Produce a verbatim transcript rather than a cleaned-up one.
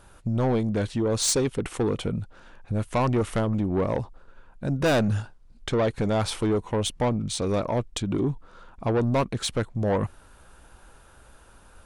knowing that you are safe at Fullerton and have found your family well, and then, till I can ask for your correspondence as I ought to do, I will not expect more.